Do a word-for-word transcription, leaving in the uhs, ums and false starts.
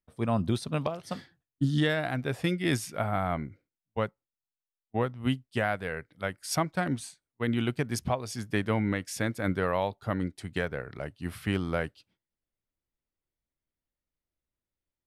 if we don't do something about it? Something? Yeah, and the thing is, um, what what we gathered, like sometimes when you look at these policies, they don't make sense and they're all coming together. Like you feel like